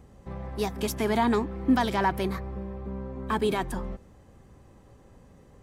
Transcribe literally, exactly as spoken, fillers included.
Y haz que este verano valga la pena. Avirato.